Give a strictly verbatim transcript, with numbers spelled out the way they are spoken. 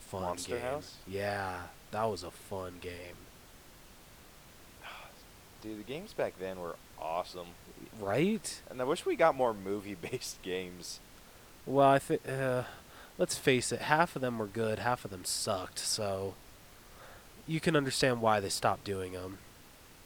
fun Monster game. House? Yeah, that was a fun game. Dude, the games back then were awesome. Right? And I wish we got more movie-based games. Well, I think, uh, let's face it, half of them were good, half of them sucked, so you can understand why they stopped doing them.